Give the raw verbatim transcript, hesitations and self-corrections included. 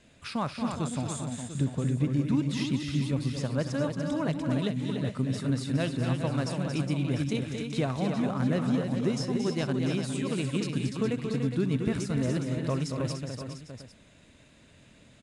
À contresens, de quoi lever des doutes chez plusieurs observateurs, dont la C N I L, la Commission nationale de l'information et des libertés, qui a rendu un avis en décembre dernier sur les risques de collecte de données personnelles dans l'espace.